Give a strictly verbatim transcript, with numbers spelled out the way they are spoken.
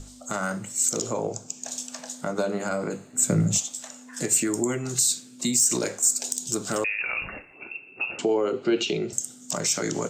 and fill hole, and then you have it finished. If you wouldn't deselect the parallel for bridging, I'll show you what